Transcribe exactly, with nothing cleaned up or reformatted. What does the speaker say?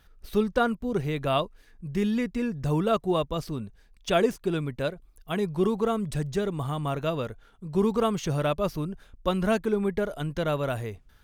सुलतानपूर हे गाव दिल्लीतील धौला कुआपासून चाळीस किलोमीटर आणि गुरुग्राम झज्जर महामार्गावर गुरुग्राम शहरापासून पंधरा किलोमीटर अंतरावर आहे.